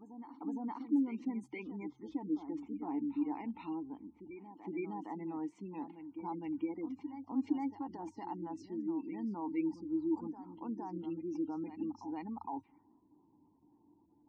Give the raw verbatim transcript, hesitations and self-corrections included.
Aber seine acht Millionen Fans denken jetzt sicher nicht, dass die beiden wieder ein Paar sind. Für den hat eine neue Single, Come and Get It. Und vielleicht war das der Anlass für sie, ihn in Norwegen zu besuchen. Und dann ging sie sogar mit ihm zu seinem Auftritt.